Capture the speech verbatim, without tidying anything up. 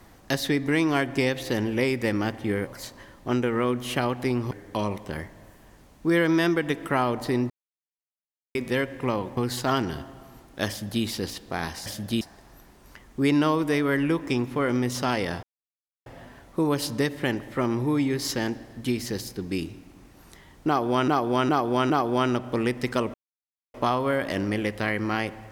as we bring our gifts and lay them at yours on the road shouting altar. We remember the crowds in their cloak, Hosanna, as Jesus passed. We know they were looking for a Messiah who was different from who you sent Jesus to be. Not one, not one, not one, not one of political power and military might,